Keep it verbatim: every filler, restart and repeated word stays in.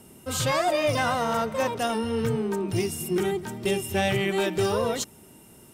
शरणागतं विस्मृत्य सर्वदोष